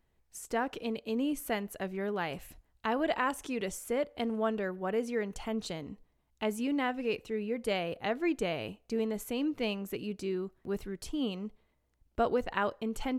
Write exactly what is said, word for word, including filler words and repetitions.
Stuck in any sense of your life, I would ask you to sit and wonder what is your intention as you navigate through your day every day, doing the same things that you do with routine, but without intention.